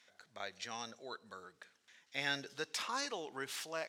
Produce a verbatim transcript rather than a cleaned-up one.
by John Ortberg. And the title reflects